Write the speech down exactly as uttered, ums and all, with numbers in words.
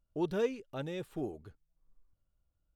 ઉધઈ અને ફૂગ